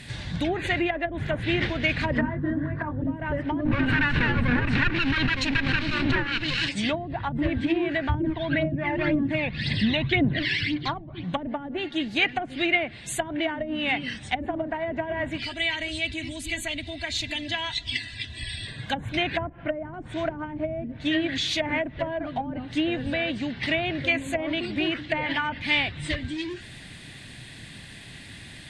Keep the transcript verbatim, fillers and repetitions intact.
दूर से भी अगर उस तस्वीर को देखा जाए तो धुएं का गुबार आसमान में नजर आता है। लोग अभी भी इन इमारतों में रह रहे थे, लेकिन अब बर्बादी की ये तस्वीरें सामने आ रही हैं। ऐसा बताया जा रहा है, ऐसी खबरें आ रही हैं कि रूस के सैनिकों का शिकंजा कसने का प्रयास हो रहा है कीव शहर पर, और कीव में यूक्रेन के सैनिक भी तैनात हैं।